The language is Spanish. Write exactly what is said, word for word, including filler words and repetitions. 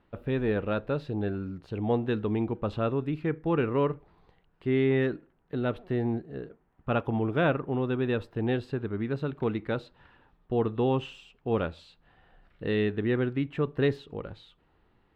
La fe de ratas, en el sermón del domingo pasado, dije por error que el absten eh, para comulgar uno debe de abstenerse de bebidas alcohólicas por dos horas. Eh, debía haber dicho tres horas.